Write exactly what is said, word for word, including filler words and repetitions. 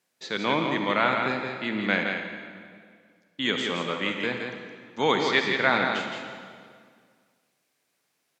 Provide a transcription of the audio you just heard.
se non dimorate in me. Io sono da vite, voi siete granaci.